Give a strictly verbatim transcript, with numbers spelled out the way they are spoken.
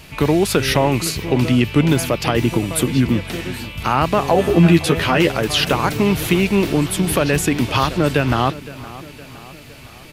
große Chance, um die Bündnisverteidigung zu üben, aber auch um die Türkei als starken, fähigen und zuverlässigen Partner der NATO